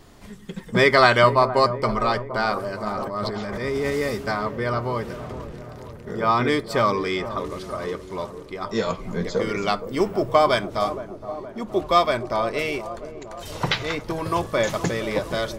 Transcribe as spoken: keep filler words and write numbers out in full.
Meikäläinen on vaan bottom right täällä ja tää on vaan silleen, että ei ei ei, tää on vielä voitettu. Ja nyt se on lethal, koska ei oo blokkia. Joo, nyt ja se kyllä, on. Jupu kaventaa. Jupu kaventaa, ei, ei tuu nopeeta peliä tästä.